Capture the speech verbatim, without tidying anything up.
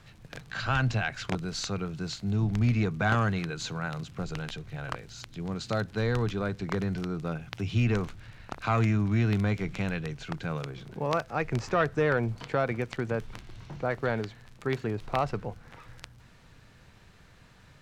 contacts with this sort of this new media barony that surrounds presidential candidates. Do you want to start there, or would you like to get into the, the, the heat of how you really make a candidate through television? Well, I, I can start there and try to get through that background as briefly as possible.